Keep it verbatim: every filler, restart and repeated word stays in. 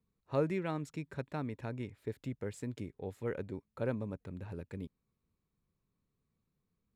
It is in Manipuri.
ꯍꯜꯗꯤꯔꯥꯝꯁꯀꯤ ꯈꯠꯇꯥ ꯃꯤꯊꯥꯒꯤ ꯐꯤꯐꯇꯤ ꯄꯔꯁꯦꯟꯠꯀꯤ ꯑꯣꯐꯔ ꯑꯗꯨ ꯀꯔꯝꯕ ꯃꯇꯝꯗ ꯍꯜꯂꯛꯀꯅꯤ?